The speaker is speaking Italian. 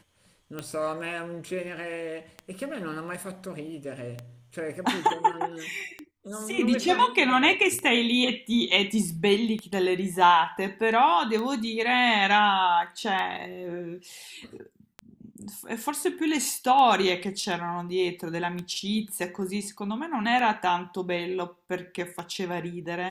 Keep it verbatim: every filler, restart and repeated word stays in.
non so, a me è un genere e che a me non ha mai fatto ridere, cioè, capito? Non, non- Sì, non mi fa diciamo che non ridere. è che stai lì e ti, e ti sbellichi dalle risate, però devo dire era, cioè, eh, forse più le storie che c'erano dietro dell'amicizia, così, secondo me non era tanto bello perché faceva ridere,